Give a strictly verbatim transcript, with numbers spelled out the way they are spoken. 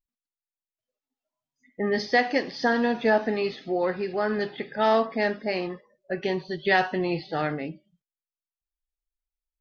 In the Second Sino-Japanese War, he won the Chacao Campaign against the Japanese army.